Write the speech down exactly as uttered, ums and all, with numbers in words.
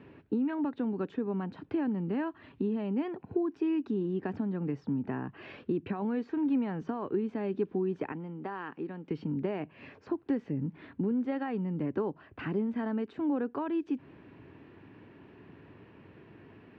이명박 정부가 출범한 첫 해였는데요. 이 해에는 호질기이가 선정됐습니다. 이 병을 숨기면서 의사에게 보이지 않는다 이런 뜻인데 속뜻은 문제가 있는데도 다른 사람의 충고를 꺼리지